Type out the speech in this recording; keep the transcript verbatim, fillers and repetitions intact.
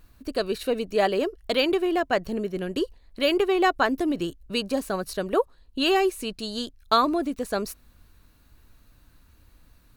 ఆంధ్ర ప్రదేశ్ సాంకేతిక విశ్వవిద్యాలయం రెండువేల పద్దెనిమిది నుండి రెండువేల పంతొమ్మిది విద్యా సంవత్సరంలో ఏఐసిటిఈ ఆమోదిత సంస్థ